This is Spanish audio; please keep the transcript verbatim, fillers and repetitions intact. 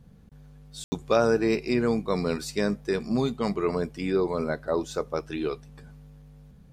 Su padre era un comerciante muy comprometido con la causa patriótica.